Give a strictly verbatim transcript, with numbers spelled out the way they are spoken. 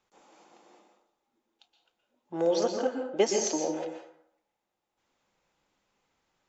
музыка без слов.